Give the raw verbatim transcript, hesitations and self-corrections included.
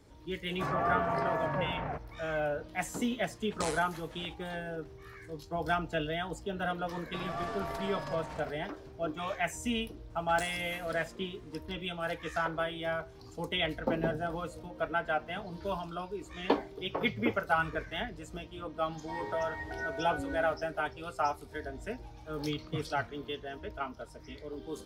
ये training programme हम लोग अपने S C S T programme जो कि एक प्रोग्राम चल रहे हैं उसके अंदर हम लोग उनके लिए बिल्कुल फ्री ऑफ कॉस्ट कर रहे हैं। और जो एस सी हमारे और एस टी जितने भी हमारे किसान भाई या छोटे एंटरप्रेन्योर्स हैं वो इसको करना चाहते हैं, उनको हम लोग इसमें एक किट भी प्रदान करते हैं जिसमें कि वो गम बूट और ग्लव्स वगैरह होते हैं ताकि वो साफ़ सुथरे ढंग से मीट के स्लाटरिंग के टाइम पे काम कर सकें और उनको